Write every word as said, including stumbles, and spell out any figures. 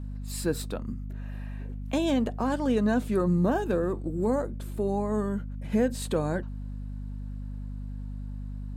system. And oddly enough, your mother worked for Head Start.